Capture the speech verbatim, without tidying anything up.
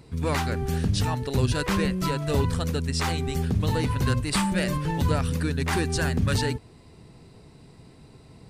Wakker, schaamteloos uit bed. Ja, doodgaan dat is één ding, mijn leven dat is vet. Want dagen kunnen kut zijn, maar zeker